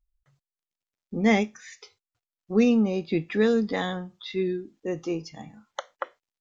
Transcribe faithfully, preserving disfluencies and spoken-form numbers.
Next, we need to drill down to the detail.